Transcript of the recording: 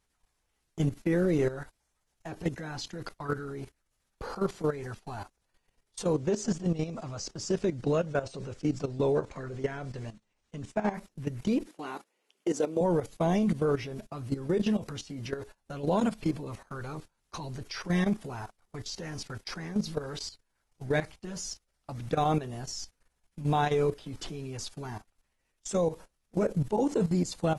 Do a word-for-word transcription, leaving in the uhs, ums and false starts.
inferior epigastric artery perforator flap. So this is the name of a specific blood vessel that feeds the lower part of the abdomen. In fact, the DEEP flap is a more refined version of the original procedure that a lot of people have heard of, called the TRAM flap, which stands for transverse rectus abdominis myocutaneous flap. So what both of these flaps